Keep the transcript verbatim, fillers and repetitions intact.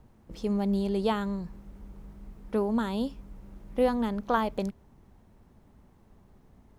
พิมพ์วันนี้หรือยังรู้ไหมเรื่องนั้นกลายเป็น